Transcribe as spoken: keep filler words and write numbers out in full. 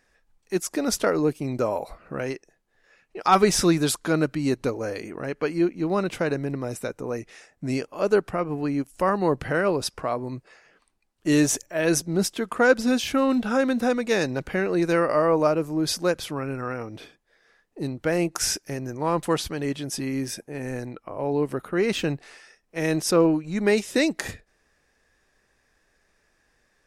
it's going to start looking dull, right? Obviously, there's going to be a delay, right? But you, you want to try to minimize that delay. And the other probably far more perilous problem is, as Mister Krebs has shown time and time again, apparently there are a lot of loose lips running around in banks and in law enforcement agencies and all over creation. And so you may think